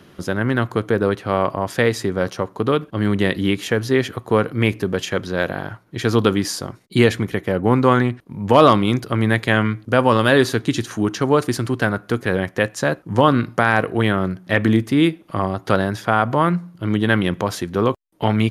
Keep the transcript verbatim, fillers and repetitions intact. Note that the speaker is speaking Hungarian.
az enemin, akkor például, hogyha a fejszével csapkodod, ami ugye jégsebzés, akkor még többet sebzel rá, és ez oda-vissza. Ilyesmikre kell gondolni, valamint, ami nekem bevallom először kicsit furcsa volt, viszont utána tökre meg tetszett. Van pár olyan ability a talentfában, ami ugye nem ilyen passzív dolog, amik